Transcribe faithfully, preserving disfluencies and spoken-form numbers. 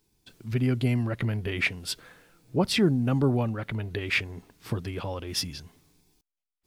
video game recommendations. What's your number one recommendation for the holiday season?